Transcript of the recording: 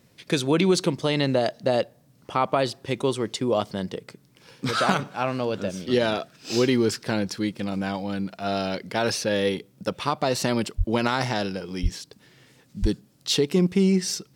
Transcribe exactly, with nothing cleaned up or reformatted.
Because Woody was complaining that, that Popeye's pickles were too authentic. Which I don't, I don't know what that means. Yeah, Woody was kind of tweaking on that one. Uh, gotta say, the Popeye sandwich, when I had it at least, the chicken piece